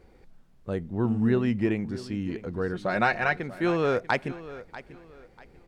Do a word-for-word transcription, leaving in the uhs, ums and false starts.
Like we're really getting to see a greater side, and I and I can feel the I can